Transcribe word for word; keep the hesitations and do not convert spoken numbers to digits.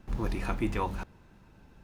สวัสดีครับพี่โจ๊กครับ